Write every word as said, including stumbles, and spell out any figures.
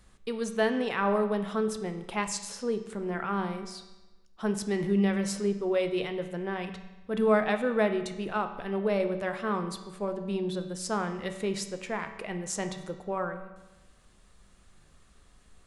It was then the hour when huntsmen cast sleep from their eyes, huntsmen who never sleep away the end of the night, but who are ever ready to be up and away with their hounds before the beams of the sun efface the track and the scent of the quarry.